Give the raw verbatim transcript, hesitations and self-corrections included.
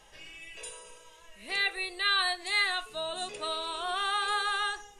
Every now and then I fall apart.